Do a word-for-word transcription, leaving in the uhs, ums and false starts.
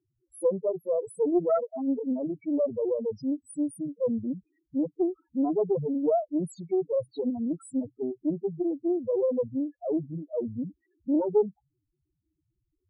Center for Cellular and Molecular Biology C C M B ಮತ್ತು ನವದೆಹಲಿಯ institute of genomics ಮತ್ತು integrative biology I B I B Nobel